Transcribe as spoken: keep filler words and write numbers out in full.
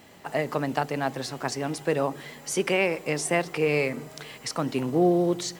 He comentat en altres ocasions, però sí que és cert que els continguts,